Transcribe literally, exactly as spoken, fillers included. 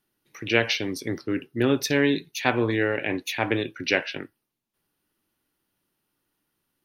Projections include military, cavalier, and cabinet projection.